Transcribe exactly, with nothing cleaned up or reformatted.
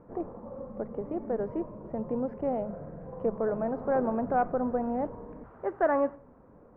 Sí, porque sí, pero sí, sentimos que, que por lo menos por el momento va por un buen nivel. Estarán